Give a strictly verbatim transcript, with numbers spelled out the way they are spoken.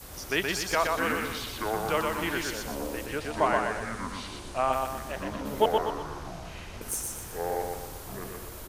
They just got rid of Doug Peterson. They just fired him. Uh,